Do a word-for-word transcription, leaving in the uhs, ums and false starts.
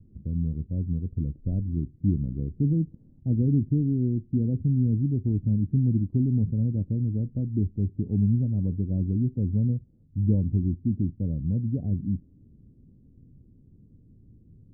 مثلا موقع سبز موقع پلاک سبز چیه ماجراش؟ بذارید از آقای دکتر سیاوش نیازی بپرسم، ایشون مدیر کل محترم دفتر نظارت بر بهداشت عمومی و مواد غذایی سازمان دامپزشکی کشورن. ما دیگه از این